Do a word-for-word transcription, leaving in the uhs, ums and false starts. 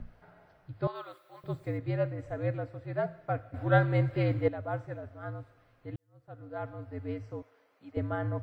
y todos los puntos que debiera de saber la sociedad, particularmente el de lavarse las manos, el no saludarnos de beso y de mano